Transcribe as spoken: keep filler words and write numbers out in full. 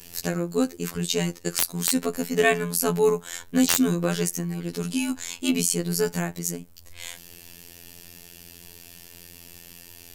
второй год и включает экскурсию по кафедральному собору, ночную божественную литургию и беседу за трапезой.